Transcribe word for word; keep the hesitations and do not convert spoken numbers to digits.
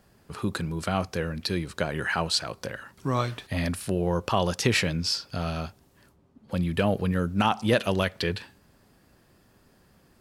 of who can move out there until you've got your house out there. Right. And for politicians, uh, when you don't, when you're not yet elected,